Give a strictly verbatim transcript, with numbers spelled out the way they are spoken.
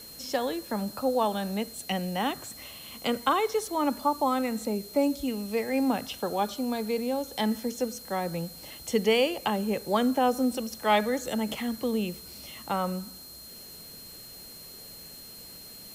Shelly from Koala Knits and Knacks, and I just want to pop on and say thank you very much for watching my videos and for subscribing. Today I hit one thousand subscribers and I can't believe um,